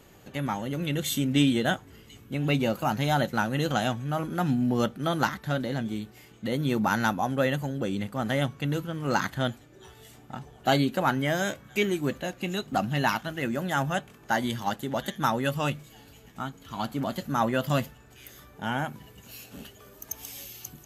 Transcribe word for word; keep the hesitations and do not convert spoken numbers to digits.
cái màu nó giống như nước Cindy vậy đó. Nhưng bây giờ các bạn thấy Alex làm cái nước lại không, nó nó mượt, nó lạt hơn để làm gì, để nhiều bạn làm ombre nó không bị này, các bạn thấy không, cái nước nó, nó lạt hơn đó. Tại vì các bạn nhớ cái liquid đó, cái nước đậm hay lạt nó đều giống nhau hết, tại vì họ chỉ bỏ chất màu vô thôi đó, họ chỉ bỏ chất màu vô thôi đó.